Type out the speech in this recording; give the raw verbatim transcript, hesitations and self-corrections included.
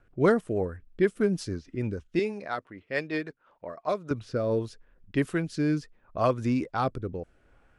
Wherefore, differences in the thing apprehended are of themselves differences of the appetible.